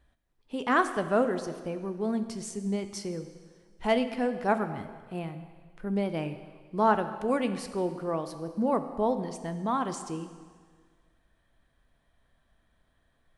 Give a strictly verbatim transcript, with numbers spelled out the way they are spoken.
He asked the voters if they were willing to submit to petticoat government and permit a lot of boarding school girls with more boldness than modesty.